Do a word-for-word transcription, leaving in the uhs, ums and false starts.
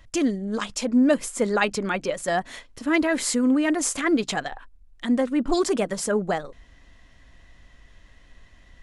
Delighted, most delighted, my dear sir, to find how soon we understand each other, and that we pull together so well.